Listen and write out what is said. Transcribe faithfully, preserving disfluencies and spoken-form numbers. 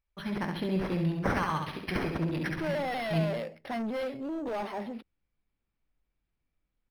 我很想去那些名校，去这些景点。对，感觉英国还是